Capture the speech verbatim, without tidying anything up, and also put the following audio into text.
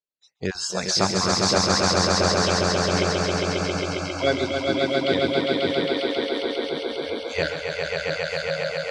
is like something. Yeah, yeah, yeah, yeah, yeah, yeah, yeah.